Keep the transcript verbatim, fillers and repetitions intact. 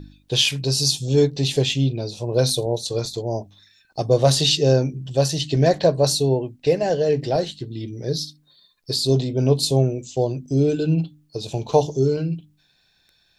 Das, das ist wirklich verschieden, also von Restaurant zu Restaurant. Aber was ich, ähm, was ich gemerkt habe, was so generell gleich geblieben ist, ist so die Benutzung von Ölen, also von Kochölen.